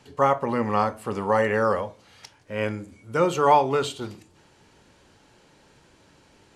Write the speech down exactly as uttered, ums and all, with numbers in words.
proper Luminoc for the right arrow, and those are all listed